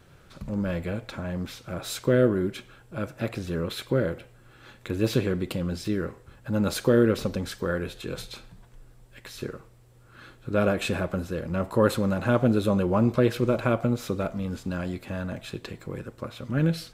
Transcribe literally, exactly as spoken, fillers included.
omega times uh, square root of x zero squared, because this here became a zero. And then the square root of something squared is just x zero. So that actually happens there. Now, of course, when that happens, there's only one place where that happens, so that means now you can actually take away the plus or minus.